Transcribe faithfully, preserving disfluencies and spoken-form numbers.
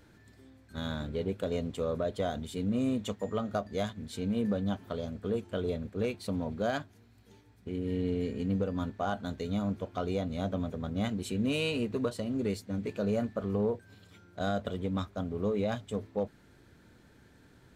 Nah, jadi kalian coba baca di sini cukup lengkap ya. Di sini banyak kalian klik, kalian klik. Semoga ini bermanfaat nantinya untuk kalian ya teman-temannya. Di sini itu bahasa Inggris. Nanti kalian perlu uh, terjemahkan dulu ya. Cukup